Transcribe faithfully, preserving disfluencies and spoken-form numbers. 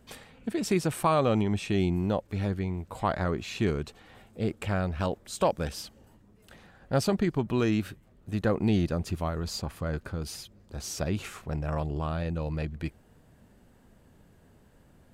If it sees a file on your machine not behaving quite how it should, it can help stop this. Now, some people believe they don't need antivirus software because they're safe when they're online, or maybe